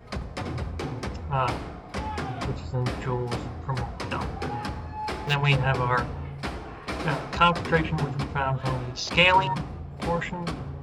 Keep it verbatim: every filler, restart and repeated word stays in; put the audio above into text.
uh, which is in joules per mole. And then we have our uh, concentration, which we found from the scaling portion.